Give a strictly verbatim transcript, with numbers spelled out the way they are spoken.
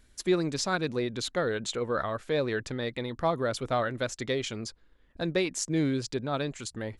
feeling decidedly discouraged over our failure to make any progress with our investigations, and Bates' news did not interest me.